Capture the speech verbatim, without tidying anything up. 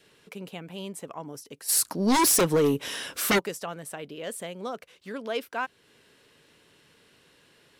Campaigns have almost exclusively focused on this idea, saying, look, your life got